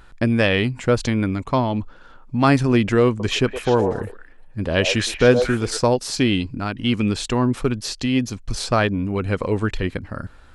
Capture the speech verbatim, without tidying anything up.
and they, trusting in the calm, mightily drove the ship forward. And as she sped through the salt sea, not even the storm-footed steeds of Poseidon would have overtaken her.